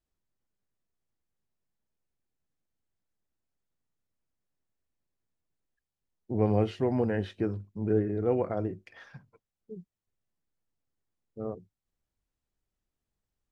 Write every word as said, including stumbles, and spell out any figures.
ومشروع منعش كده بيروق عليك. اه.